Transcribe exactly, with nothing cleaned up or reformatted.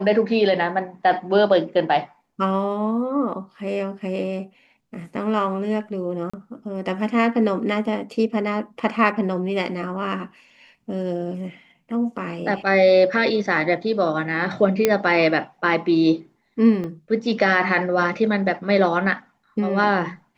ได้ทุกที่เลยนะมันจะเวอร์ไปเกินไปอ๋อโอเคโอเคอ่ะต้องลองเลือกดูเนาะเออแต่พระธาตุพนมน่าจะที่พระนาพระธาตุพนมนี่แหละนะว่าเออต้องไปแต่ไปภาคอีสานแบบที่บอกอะนะควรที่จะไปแบบปลายปีอืมพฤศจิกาธันวาที่มันแบบไม่ร้อนอะเพราะว่าอืม